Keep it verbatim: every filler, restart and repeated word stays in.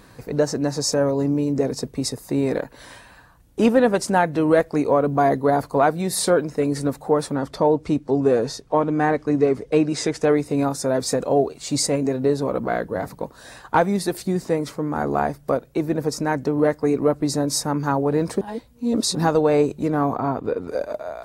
It doesn't necessarily mean that it's a piece of theater. Even if it's not directly autobiographical, I've used certain things, and of course when I've told people this, automatically they've eighty-sixed everything else that I've said, oh, she's saying that it is autobiographical. I've used a few things from my life, but even if it's not directly, it represents somehow what interests him, and how the way, you know, uh, the, the,